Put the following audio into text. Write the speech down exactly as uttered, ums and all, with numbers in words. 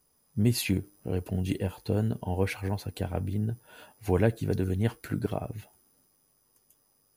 Messieurs, répondit Ayrton en rechargeant sa carabine, voilà qui va devenir plus grave.